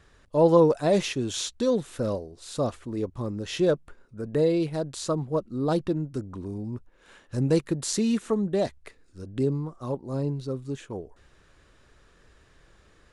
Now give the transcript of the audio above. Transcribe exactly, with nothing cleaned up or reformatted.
Although ashes still fell softly upon the ship, the day had somewhat lightened the gloom, and they could see from deck the dim outlines of the shore.